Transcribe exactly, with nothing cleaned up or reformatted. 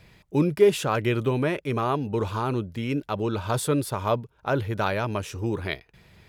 ان کے شاگردوں میں امام برہان الدین ابو الحسن صاحب الہدایہ مشہور ہیں۔